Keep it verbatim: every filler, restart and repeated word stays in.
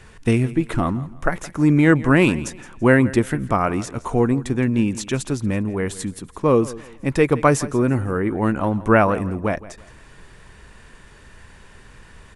They have become practically mere brains, wearing different bodies according to their needs, just as men wear suits of clothes and take a bicycle in a hurry or an umbrella in the wet.